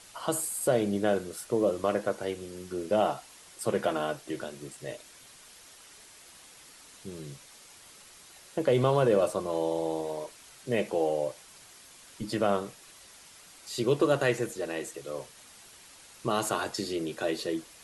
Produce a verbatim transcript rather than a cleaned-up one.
はっさいになる息子が生まれたタイミングが、それかなっていう感じですね。うん。なんか今まではその、ね、こう、一番仕事が大切じゃないですけど、まあ朝はちじに会社行っ